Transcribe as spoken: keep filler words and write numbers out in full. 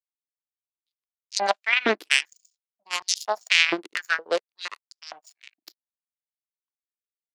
In the former case, the initial sound is a liquid consonant.